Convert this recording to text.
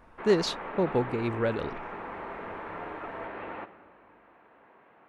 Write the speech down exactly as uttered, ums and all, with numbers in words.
This Popo gave readily.